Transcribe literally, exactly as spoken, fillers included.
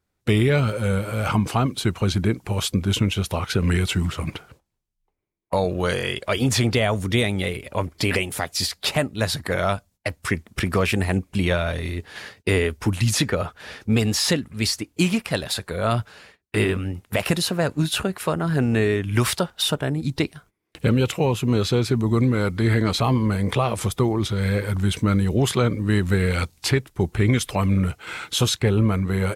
bære øh, ham frem til præsidentposten, det synes jeg straks er mere tvivlsomt. Og, øh, og en ting, det er jo vurderingen af, om det rent faktisk kan lade sig gøre, at Prigozhin han bliver øh, øh, politiker. Men selv hvis det ikke kan lade sig gøre, øh, hvad kan det så være udtryk for, når han øh, lufter sådanne idéer? Jamen, jeg tror, som jeg sagde til at begynde med, at det hænger sammen med en klar forståelse af, at hvis man i Rusland vil være tæt på pengestrømmene, så skal man være